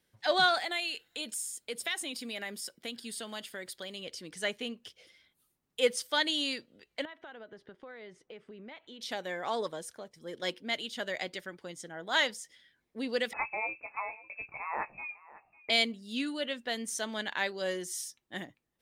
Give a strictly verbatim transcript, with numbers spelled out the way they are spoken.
Well, and I, it's it's fascinating to me, and I'm thank you so much for explaining it to me, because I think it's funny, and I've thought about this before, is if we met each other, all of us collectively, like met each other at different points in our lives, we would have, and you would have been someone I was,